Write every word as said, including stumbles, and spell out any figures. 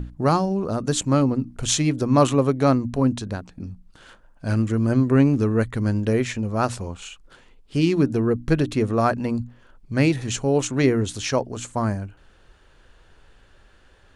Raoul at this moment perceived the muzzle of a gun pointed at him, and remembering the recommendation of Athos, he, with the rapidity of lightning, made his horse rear as the shot was fired.